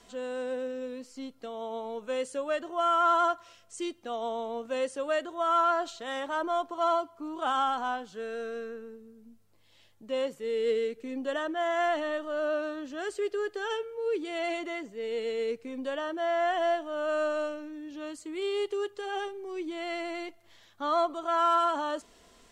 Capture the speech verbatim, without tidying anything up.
Si ton vaisseau est droit, si ton vaisseau est droit, cher amant, prends courage. Des écumes de la mer, je suis toute mouillée, des écumes de la mer, je suis toute mouillée, embrasse.